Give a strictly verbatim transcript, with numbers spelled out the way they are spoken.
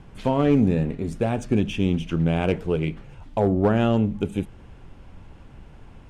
find then is that's going to change dramatically around the